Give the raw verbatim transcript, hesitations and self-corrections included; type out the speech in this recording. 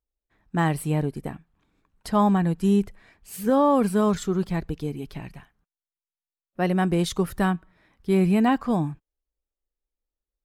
مرضیه رو دیدم. تا منو دید زار زار شروع کرد به گریه کردن. ولی من بهش گفتم گریه نکن.